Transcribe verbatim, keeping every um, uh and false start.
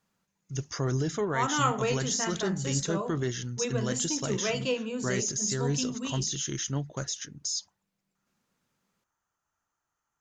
The proliferation of legislative veto provisions we in legislation raised a series of weed. constitutional questions.